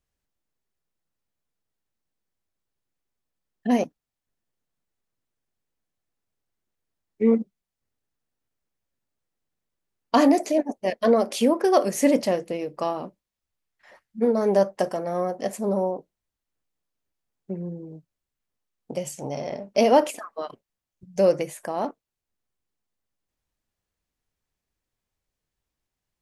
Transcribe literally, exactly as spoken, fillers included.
はい。うん。あ、なっちゃいます。あの、記憶が薄れちゃうというか、どんなんだったかな。でその、うん、ですね。え、脇さんはどうですか？